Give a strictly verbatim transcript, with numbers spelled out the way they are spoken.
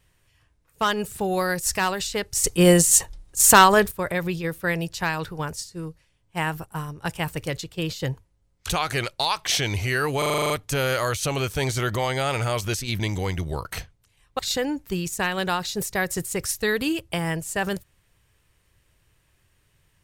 fund for scholarships is solid for every year for any child who wants to have um, a Catholic education. Talking auction here, what uh, are some of the things that are going on, and how's this evening going to work? Auction, the silent auction starts at six thirty and seven